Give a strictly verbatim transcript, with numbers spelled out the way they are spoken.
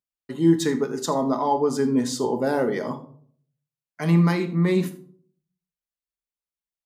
YouTube at the time that I was in this sort of area, and he made me